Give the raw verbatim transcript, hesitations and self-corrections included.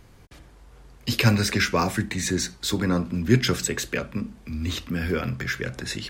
Ich kann das Geschwafel dieses sogenannten Wirtschaftsexperten nicht mehr hören, beschwerte sich